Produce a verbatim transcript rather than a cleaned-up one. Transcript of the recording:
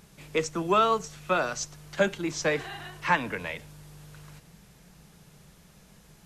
It's the world's first totally safe hand grenade.